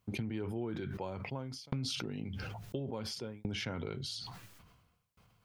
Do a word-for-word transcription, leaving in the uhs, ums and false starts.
can be avoided by applying sunscreen or by staying in the shadows.